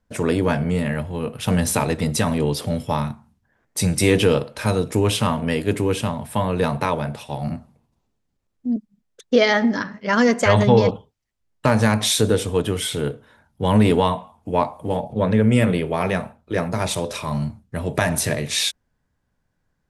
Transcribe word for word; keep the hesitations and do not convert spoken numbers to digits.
煮了一碗面，然后上面撒了一点酱油、葱花。紧接着，他的桌上每个桌上放了两大碗糖，嗯，天呐，然后就夹然在面，后大家吃的时候就是往里挖挖往往那个面里挖两两大勺糖，然后拌起来吃。